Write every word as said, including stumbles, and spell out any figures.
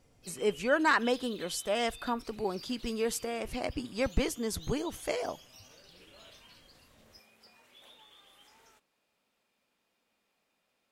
If you're not making your staff comfortable and keeping your staff happy, your business will fail.